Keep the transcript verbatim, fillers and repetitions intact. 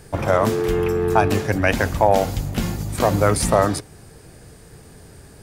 And you can make a call from those phones.